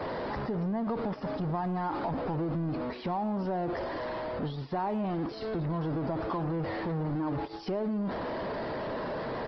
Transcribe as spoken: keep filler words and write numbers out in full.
aktywnego poszukiwania odpowiednich książek, zajęć, być może dodatkowych nauczycieli.